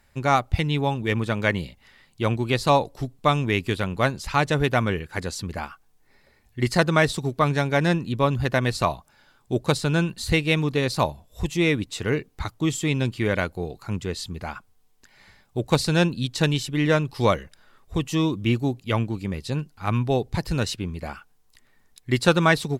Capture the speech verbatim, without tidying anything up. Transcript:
페니웡 외무장관이 영국에서 국방외교장관 사자회담을 가졌습니다. 리차드 말수 국방장관은 이번 회담에서 오커스는 세계 무대에서 호주의 위치를 바꿀 수 있는 기회라고 강조했습니다. 오커스는 이천이십일 년 구월 호주, 미국, 영국이 맺은 안보 파트너십입니다. 리처드 말수